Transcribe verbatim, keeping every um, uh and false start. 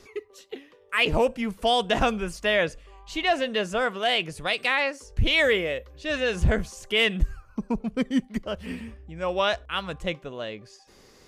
I hope you fall down the stairs. She doesn't deserve legs, right, guys? Period. She doesn't deserve skin. Oh my God. You know what? I'm gonna take the legs.